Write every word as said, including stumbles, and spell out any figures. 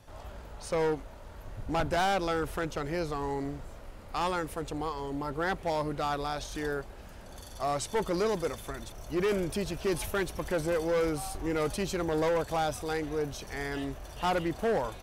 So my dad learned French on his own. I learned French on my own. My grandpa, who died last year, uh, spoke a little bit of French. You didn't teach your kids French because it was, you know, teaching them a lower class language and how to be poor.